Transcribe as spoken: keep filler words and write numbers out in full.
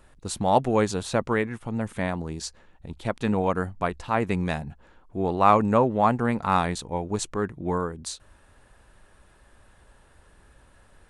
The small boys are separated from their families and kept in order by tithing men, who allowed no wandering eyes or whispered words.